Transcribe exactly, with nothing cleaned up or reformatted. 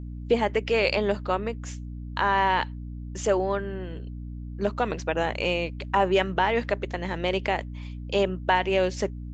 Fíjate que en los cómics, ah, según los cómics, ¿verdad? Eh, habían varios Capitanes América en varios sectores